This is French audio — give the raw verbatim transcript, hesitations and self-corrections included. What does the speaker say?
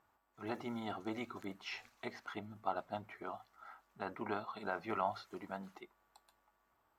Vladimir Velikovitch exprime par la peinture la douleur et la violence de l'humanité.